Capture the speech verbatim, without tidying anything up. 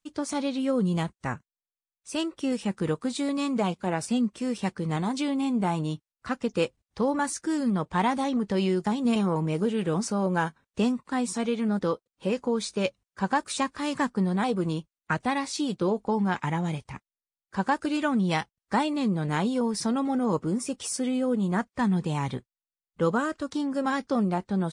とされるようになった。せんきゅうひゃくろくじゅうねんだいからせんきゅうひゃくななじゅうねんだいにかけてトーマス・クーンのパラダイムという概念をめぐる論争が展開されるのと並行して科学社会学の内部に新しい動向が現れた。科学理論や概念の内容そのものを分析するようになったのである。ロバート・キング・マートンらとの